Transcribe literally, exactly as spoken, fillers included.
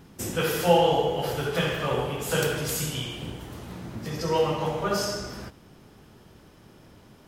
The fall of the temple in seventy C E. Since the Roman conquest,